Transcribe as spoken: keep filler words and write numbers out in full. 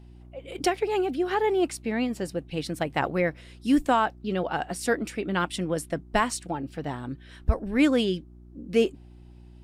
Doctor Yang, have you had any experiences with patients like that where you thought, you know, a, a certain treatment option was the best one for them, but really they